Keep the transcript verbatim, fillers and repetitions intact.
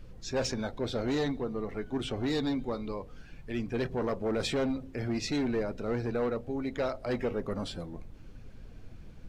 se hacen las cosas bien, cuando los recursos vienen, cuando el interés por la población es visible a través de la obra pública, hay que reconocerlo.